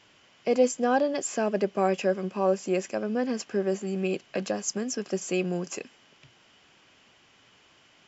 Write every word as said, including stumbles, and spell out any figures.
it is not in itself a departure from policy as government has previously made adjustments with the same motive